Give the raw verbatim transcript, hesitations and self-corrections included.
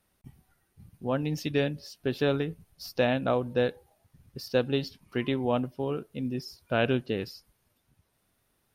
One incident especially stands out that established Pretty Wonderful in this title chase.